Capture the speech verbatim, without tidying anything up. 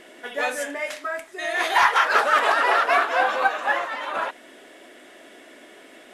It doesn't make much sense.